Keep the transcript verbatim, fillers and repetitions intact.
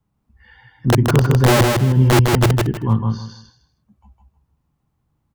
And because of that, many attempted once.